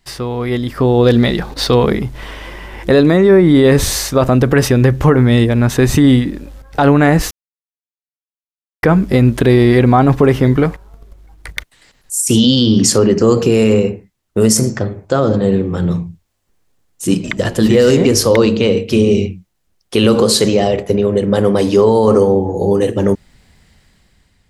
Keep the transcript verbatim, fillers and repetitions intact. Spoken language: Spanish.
Soy el hijo del medio. Soy el del medio y es bastante presión de por medio. No sé si alguna vez entre hermanos, por ejemplo. Sí, sobre todo que me hubiese encantado tener hermano. Sí, hasta el Sí, día de hoy sí. pienso, hoy qué, qué, qué loco sería haber tenido un hermano mayor o, o un hermano